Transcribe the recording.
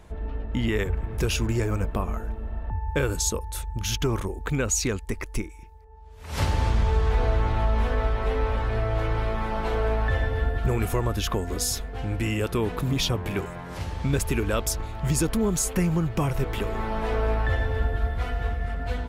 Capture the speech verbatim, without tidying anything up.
Je dashuria jone parë. Edhe sot, çdo rrugë na sjell tek ti. Në uniformat e shkollës, mbi ato këmisha blu, me stilolaps, vizatuam Stemën bardhe blu.